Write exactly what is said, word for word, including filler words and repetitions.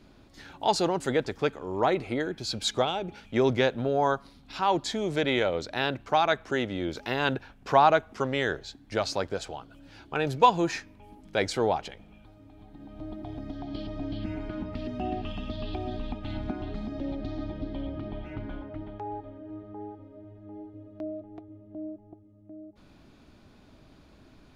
Also, don't forget to click right here to subscribe. You'll get more how-to videos and product previews and product premieres just like this one. My name's Bahush. Thanks for watching.